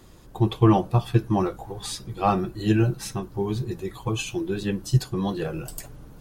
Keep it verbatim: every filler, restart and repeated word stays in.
Contrôlant parfaitement la course, Graham Hill s'impose et décroche son deuxième titre mondial.